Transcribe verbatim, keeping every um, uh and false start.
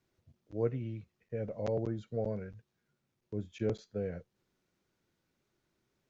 What he had always wanted was just that.